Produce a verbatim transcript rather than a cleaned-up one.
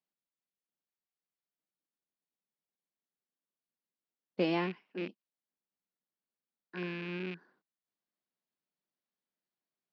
Thế à? Ừm. À.